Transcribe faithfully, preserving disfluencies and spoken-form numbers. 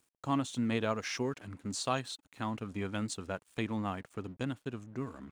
Coniston made out a short and concise account of the events of that fatal night for the benefit of Durham,